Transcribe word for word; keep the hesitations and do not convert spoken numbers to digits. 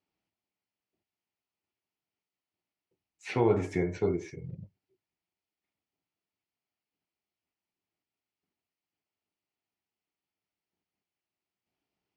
そうですよね、そうですよね。